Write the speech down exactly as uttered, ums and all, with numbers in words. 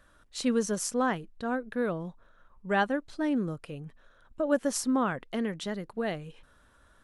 She was a slight, dark girl, rather plain-looking, but with a smart, energetic way.